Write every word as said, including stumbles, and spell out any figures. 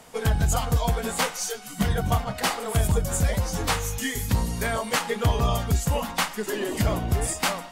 But at the top of the organization, ready to pop my collar and flip the station. Yeah, now I'm making all of this fun, cause here it comes.